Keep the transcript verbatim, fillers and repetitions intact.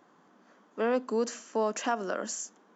very good for travelers.